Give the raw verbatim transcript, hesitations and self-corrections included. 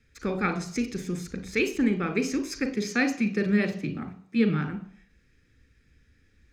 kaut kādus citus uzskatus. Īstenībā visi uzskati ir saistīti ar vērtībām. Piemēram,